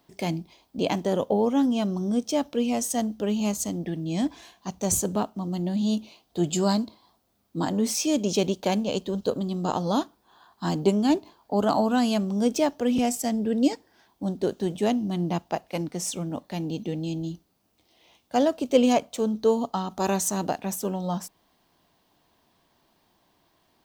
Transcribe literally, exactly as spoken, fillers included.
kan di antara orang yang mengejar perhiasan-perhiasan dunia atas sebab memenuhi tujuan manusia dijadikan, iaitu untuk menyembah Allah, ha, dengan orang-orang yang mengejar perhiasan dunia untuk tujuan mendapatkan keseronokan di dunia ni. Kalau kita lihat contoh uh, para sahabat Rasulullah,